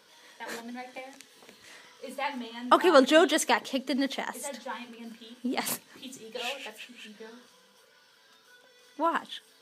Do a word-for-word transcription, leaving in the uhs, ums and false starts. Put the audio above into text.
That woman right there? Is that man... Okay, well, Joe just got kicked in the chest. Is that giant man Pete? Yes. Pete's ego? That's Pete's ego? Watch.